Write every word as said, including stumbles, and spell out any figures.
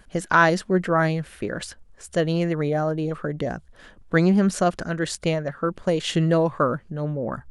His eyes were dry and fierce, studying the reality of her death, bringing himself to understand that her place should know her no more.